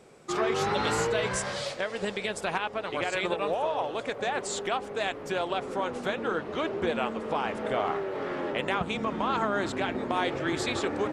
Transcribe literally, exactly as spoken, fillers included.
The mistakes, everything begins to happen, and he we're got into the wall. Unfold. Look at that, scuffed that uh, left front fender a good bit on the five car. And now Hema Maher has gotten by Dreese, so put